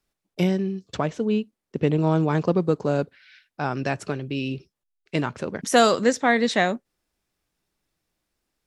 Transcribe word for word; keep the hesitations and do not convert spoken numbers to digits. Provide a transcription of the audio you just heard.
and twice a week, depending on wine club or book club. Um, that's going to be in October. So this part of the show,